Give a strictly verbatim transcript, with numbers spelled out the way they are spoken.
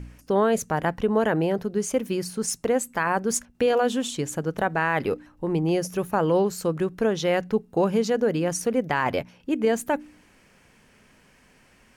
para aprimoramento dos serviços prestados pela Justiça do Trabalho. O ministro falou sobre o projeto Corregedoria Solidária e destacou